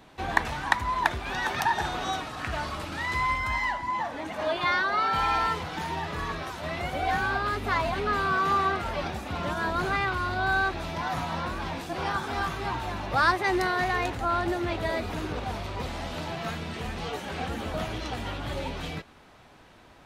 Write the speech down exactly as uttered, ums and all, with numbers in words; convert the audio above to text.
Wow, sana all iPhone. Oh my God.